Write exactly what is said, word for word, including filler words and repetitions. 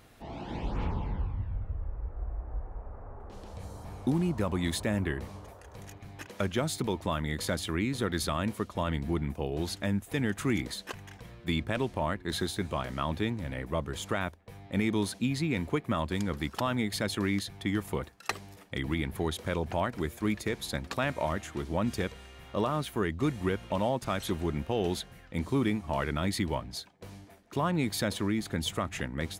UniW Standard. Adjustable climbing accessories are designed for climbing wooden poles and thinner trees. The pedal part, assisted by a mounting and a rubber strap, enables easy and quick mounting of the climbing accessories to your foot. A reinforced pedal part with three tips and clamp arch with one tip allows for a good grip on all types of wooden poles, including hard and icy ones. Climbing accessories construction makes